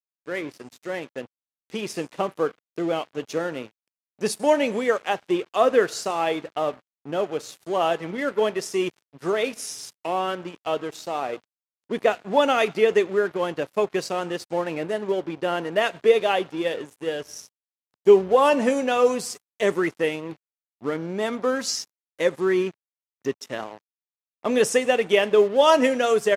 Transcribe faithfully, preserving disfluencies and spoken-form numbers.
grace and strength and peace and comfort throughout the journey. This morning we are at the other side of Noah's flood, and we are going to see grace on the other side. We've got one idea that we're going to focus on this morning, and then we'll be done. And that big idea is this: the one who knows everything remembers every detail. I'm going to say that again. The one who knows